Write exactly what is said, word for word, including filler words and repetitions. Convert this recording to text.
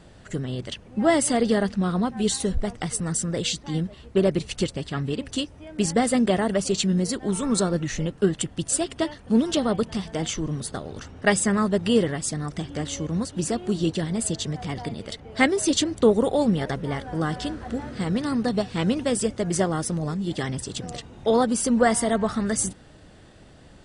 kömək edir. Bu əsəri yaratmağıma bir söhbət əsnasında eşitdiyim belə bir fikir təkan verib ki, biz bəzən qərar və seçimimizi uzun-uzadı düşünüb ölçüb bitsək də, bunun cavabı təhdəl şuurumuzda olur. Rasional və qeyri-rasional təhdəl şuurumuz bizə bu yeganə seçimi təlqin edir. Həmin seçim doğru olmaya da bilər, lakin bu həmin anda və həmin vəziyyətdə bizə lazım olan yeganə seçimdir. Ola bilsin bu əsərə baxanda siz